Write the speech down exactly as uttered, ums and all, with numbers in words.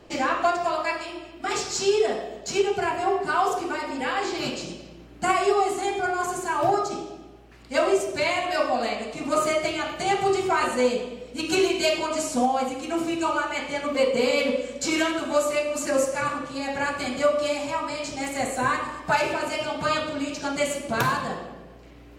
Tirar, pode colocar aqui, mas tira. Tira para ver o caos que vai virar, gente. Está aí o exemplo da nossa saúde. Eu espero, meu colega, que você tenha tempo de fazer e que lhe dê condições e que não ficam lá metendo o bedelho, tirando você com seus carros que é para atender o que é realmente necessário para ir fazer campanha política antecipada.